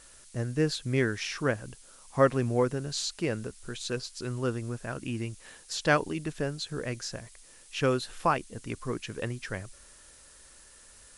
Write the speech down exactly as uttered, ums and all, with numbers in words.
and this mere shred, hardly more than a skin that persists in living without eating, stoutly defends her egg sac, shows fight at the approach of any tramp.